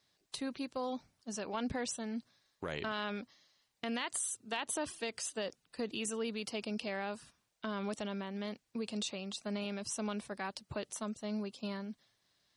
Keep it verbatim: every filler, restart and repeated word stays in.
two people? Is it one person? Right. Um, and that's that's a fix that could easily be taken care of um, with an amendment. We can change the name. If someone forgot to put something, we can.